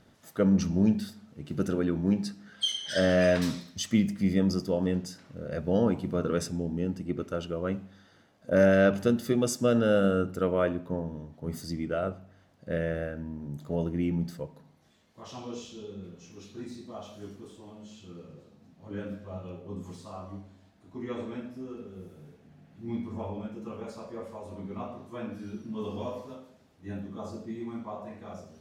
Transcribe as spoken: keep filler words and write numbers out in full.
focamos-nos muito, a equipa trabalhou muito. Um, o espírito que vivemos atualmente é bom, a equipa atravessa um bom momento, a equipa está a jogar bem. Uh, portanto, foi uma semana de trabalho com, com efusividade, um, com alegria e muito foco. Quais são as, as suas principais preocupações, uh, olhando para o adversário, que curiosamente, uh, muito provavelmente, atravessa a pior fase do campeonato, porque vem de uma derrota diante do Casa Pia e um empate em casa?